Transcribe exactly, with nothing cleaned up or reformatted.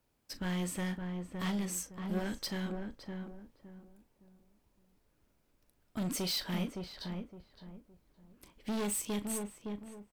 alles Wörter. Und sie schreibt, wie es jetzt